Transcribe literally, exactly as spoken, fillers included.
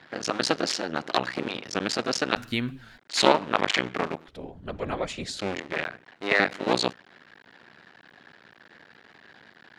Zamyslete se nad alchymií, zamyslete se nad tím, co na vašem produktu nebo na vaší službě je v uvozovkách